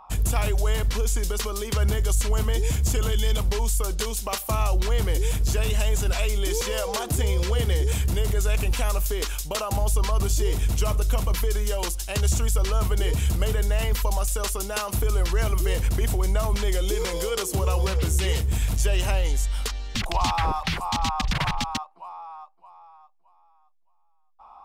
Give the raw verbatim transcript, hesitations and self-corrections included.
Tight wet pussy, best believe a nigga swimming. Chillin' in the booth, seduced by five women. Jay Haynes and A-list, yeah, my team winning. Niggas acting counterfeit, but I'm on some other shit. Dropped a couple videos, and the streets are loving it. Made a name for myself, so now I'm feeling relevant. Beef with no nigga, living good is what I represent. Jay Haynes. Guap, guap, guap.